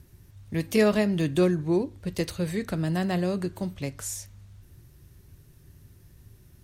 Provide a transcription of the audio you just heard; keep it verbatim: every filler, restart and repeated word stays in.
Le théorème de Dolbeault peut être vu comme un analogue complexe.